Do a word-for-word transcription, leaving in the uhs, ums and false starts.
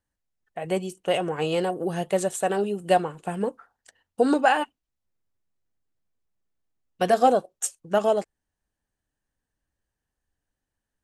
اعدادي بطريقه معينه، وهكذا في ثانوي وفي جامعه، فاهمه؟ هم بقى. ما ده غلط، ده غلط.